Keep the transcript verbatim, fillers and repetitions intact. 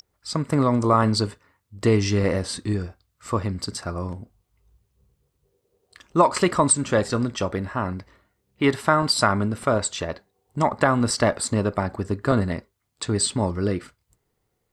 something along the lines of D G S U, for him to tell all. Locksley concentrated on the job in hand. He had found Sam in the first shed, not down the steps near the bag with the gun in it, to his small relief.